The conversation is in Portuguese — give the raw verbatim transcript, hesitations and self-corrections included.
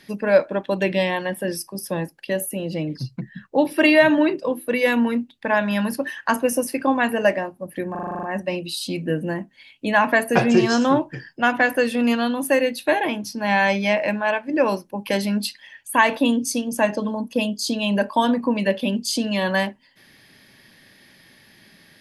para para poder ganhar nessas discussões, porque assim, gente, o frio é muito, o frio é muito, para mim é muito, as pessoas ficam mais elegantes no frio, mais bem vestidas, né? E na festa junina não, na festa junina não seria diferente, né? Aí é, é maravilhoso, porque a gente sai quentinho, sai todo mundo quentinho, ainda come comida quentinha, né?